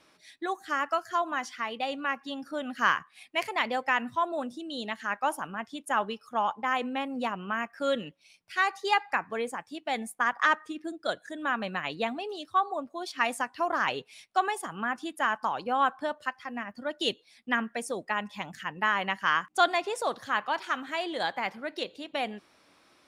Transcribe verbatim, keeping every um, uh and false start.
ลูกค้าก็เข้ามาใช้ได้มากยิ่งขึ้นค่ะในขณะเดียวกันข้อมูลที่มีนะคะก็สามารถที่จะวิเคราะห์ได้แม่นยำมากขึ้นถ้าเทียบกับบริษัทที่เป็นสตาร์ทอัพที่เพิ่งเกิดขึ้นมาใหม่ๆยังไม่มีข้อมูลผู้ใช้สักเท่าไหร่ก็ไม่สามารถที่จะต่อยอดเพื่อพัฒนาธุรกิจนำไปสู่การแข่งขันได้นะคะจนในที่สุดค่ะก็ทำให้เหลือแต่ธุรกิจที่เป็น